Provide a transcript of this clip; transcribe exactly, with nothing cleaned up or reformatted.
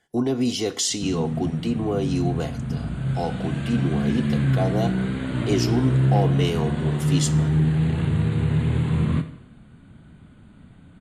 Una bijecció contínua i oberta o contínua i tancada és un homeomorfisme.